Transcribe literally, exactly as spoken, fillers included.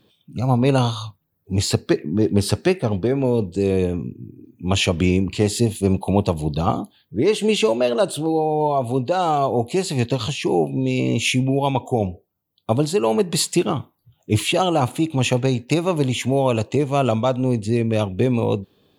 ים המלח מספק, מספק הרבה מאוד משאבים, כסף ומקומות עבודה, ויש מי שאומר לעצמו עבודה או כסף יותר חשוב משימור המקום, אבל זה לא עומד בסתירה. אפשר להפיק משאבי טבע ולשמור על הטבע, למדנו את זה מהרבה מאוד